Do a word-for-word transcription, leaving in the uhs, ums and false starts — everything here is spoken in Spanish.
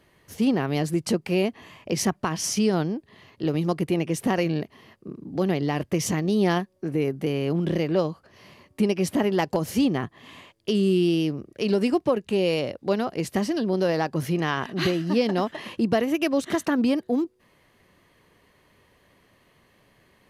Cina, me has dicho que esa pasión, lo mismo que tiene que estar en, bueno, en la artesanía de, de un reloj, tiene que estar en la cocina. Y, y lo digo porque, bueno, estás en el mundo de la cocina de lleno y parece que buscas también un